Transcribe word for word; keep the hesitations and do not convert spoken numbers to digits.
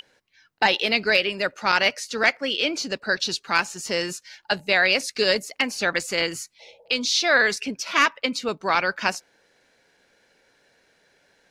by integrating their products directly into the purchase processes of various goods and services. Insurers can tap into a broader customer